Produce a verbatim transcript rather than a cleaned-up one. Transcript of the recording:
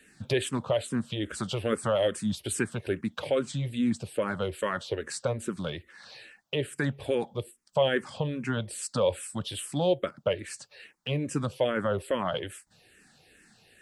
Additional question for you, because I just want to throw it out to you specifically, because you've used the five oh five so extensively. If they put the five hundred stuff, which is floor based, into the five oh five,